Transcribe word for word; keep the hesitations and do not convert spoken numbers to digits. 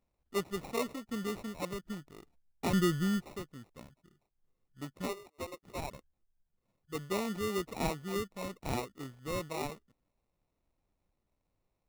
is the social condition of a people under these circumstances becomes democratic. The danger which I here point out is thereby